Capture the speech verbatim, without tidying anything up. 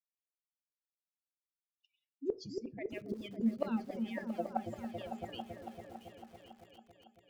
Вычисли хотя бы мне два варианта последствий.